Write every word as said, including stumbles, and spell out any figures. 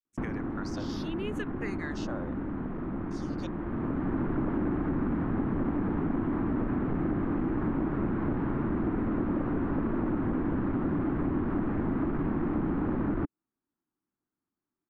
It's good in person. He needs a bigger shirt. He could...